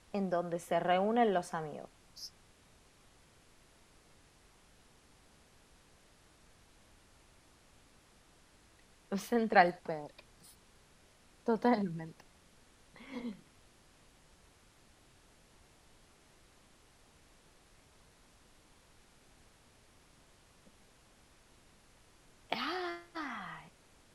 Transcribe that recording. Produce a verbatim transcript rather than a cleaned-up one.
en donde se reúnen los amigos. Central Perk, totalmente. Ah,